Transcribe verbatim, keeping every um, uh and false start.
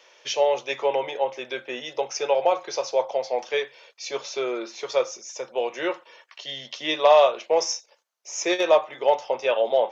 échanges d'économie entre les deux pays. Donc c'est normal que ça soit concentré sur, ce, sur cette, cette bordure qui, qui est là, je pense, c'est la plus grande frontière au monde.